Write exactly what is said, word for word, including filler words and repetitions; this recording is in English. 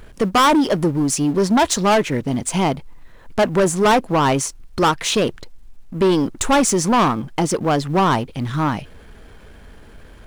The body of the Wuxi was much larger than its head, but was likewise block-shaped, being twice as long as it was wide and high.